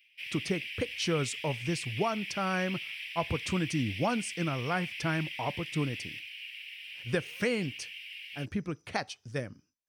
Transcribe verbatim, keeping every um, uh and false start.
to take pictures of this one-time opportunity, once-in-a-lifetime opportunity. They faint and people catch them.